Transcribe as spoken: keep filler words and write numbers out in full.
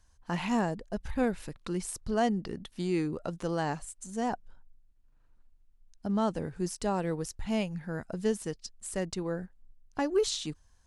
I had a perfectly splendid view of the last Zepp. A mother whose daughter was paying her a visit said to her, "I wish you